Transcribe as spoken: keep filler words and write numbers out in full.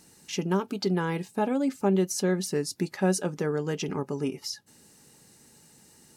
should not be denied federally funded services because of their religion or beliefs.